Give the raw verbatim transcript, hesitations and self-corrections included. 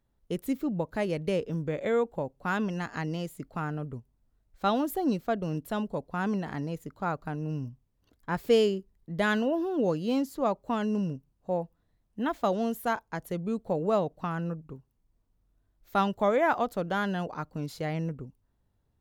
Etifi boka yɛdɛ mbrɛ ɛrekɔ Kwame na Anesi kwan no do. Fa wo nsa nyifa do ntam kɔ Kwame na Anesi kwakwa no mu. Afei, dan wo ho wɔ Yensuwa kwan no mu hɔ na fa wo nsa atabiri kɔ well kwan no do. Fa nkɔre a ɔtɔ dan no akwanhyiae no do.